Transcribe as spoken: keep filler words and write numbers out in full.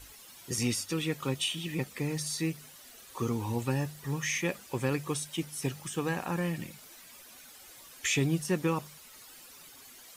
Zjistil, že klečí v jakési kruhové ploše o velikosti cirkusové arény. Pšenice byla